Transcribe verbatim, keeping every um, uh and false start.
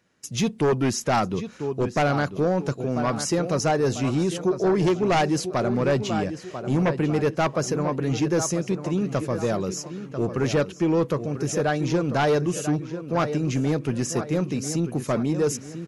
de todo o Estado. O Paraná conta com novecentas áreas de risco ou irregulares para moradia. Em uma primeira etapa serão abrangidas cento e trinta favelas. O projeto piloto acontecerá em Jandaia do Sul, com atendimento de setenta e cinco famílias